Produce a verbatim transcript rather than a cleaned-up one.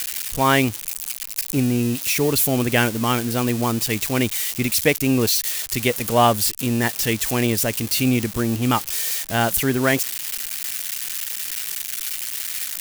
playing in the shortest form of the game at the moment. There's only one T twenty. You'd expect Inglis to get the gloves in that T twenty as they continue to bring him up uh, through the ranks.